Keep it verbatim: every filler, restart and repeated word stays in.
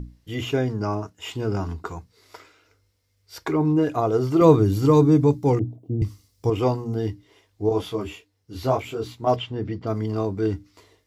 Dzisiaj na śniadanko. Skromny, ale zdrowy. Zdrowy, bo polski, porządny łosoś. Zawsze smaczny, witaminowy.